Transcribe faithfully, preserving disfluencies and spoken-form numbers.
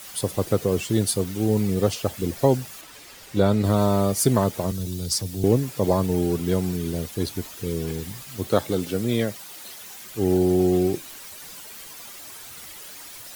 صفحة ثلاثة وعشرين صابون يرشح بالحب، لأنها سمعت عن الصابون طبعا، واليوم الفيسبوك متاح للجميع، و